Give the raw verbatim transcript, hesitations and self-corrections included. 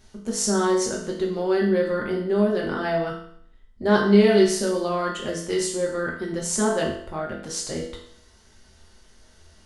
the size of the Des Moines River in northern Iowa, not nearly so large as this river in the southern part of the state.